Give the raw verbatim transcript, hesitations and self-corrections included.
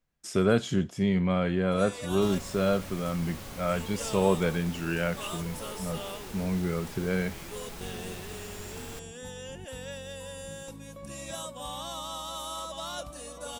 So that's your team, uh, yeah, that's really sad for them. Be I just saw that injury actually not long ago today.